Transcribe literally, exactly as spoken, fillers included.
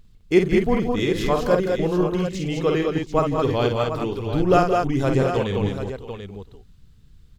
এর বিপরীতে সরকারি পনেরোটি চিনিকলে উৎপাদিত হয় মাত্র দু লাখ কুড়ি হাজার টনের মতো।